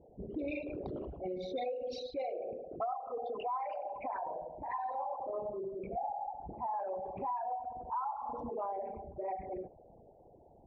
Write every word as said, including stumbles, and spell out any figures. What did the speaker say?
Kick and shake, shake. Up with your right, paddle, paddle. Up with your left, paddle, paddle. Out with your right, back and